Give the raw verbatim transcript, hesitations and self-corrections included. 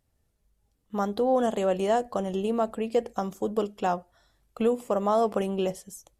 Mantuvo una rivalidad con el Lima Cricket and Football Club, club formado por ingleses.